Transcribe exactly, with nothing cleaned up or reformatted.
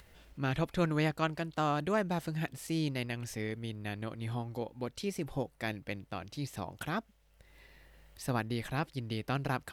มาทบทวนไวยากรณ์กันต่อด้วยแบบฝึกหัด สี่ ในหนังสือมินนาโนะนิฮงโกะบทที่สิบหกกันเป็นตอนที่สองครับสวัสดีครับยินดีต้อนรับ